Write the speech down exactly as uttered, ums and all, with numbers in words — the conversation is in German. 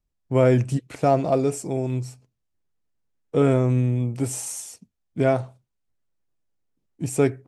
weil die planen alles und ähm, das, ja, ich sag,